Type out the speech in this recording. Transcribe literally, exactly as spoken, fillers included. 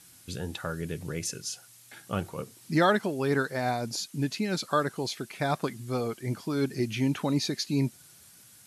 and targeted races, unquote. The article later adds, Natina's articles for Catholic Vote include a June twenty sixteen